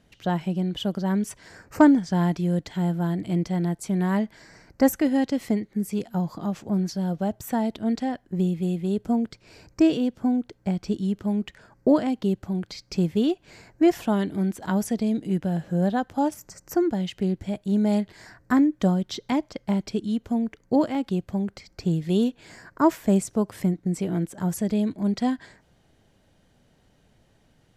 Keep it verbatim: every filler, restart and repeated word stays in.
sprachigen Programms von Radio Taiwan International. Das Gehörte finden Sie auch auf unserer Website unter w w w punkt d e punkt r t i punkt org punkt t v. Wir freuen uns außerdem über Hörerpost, zum Beispiel per E-Mail an deutsch at r t i punkt org punkt t v. Auf Facebook finden Sie uns außerdem unter